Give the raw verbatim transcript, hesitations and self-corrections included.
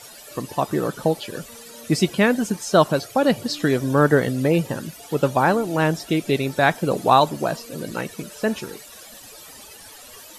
from popular culture. You see, Kansas itself has quite a history of murder and mayhem, with a violent landscape dating back to the Wild West in the nineteenth century.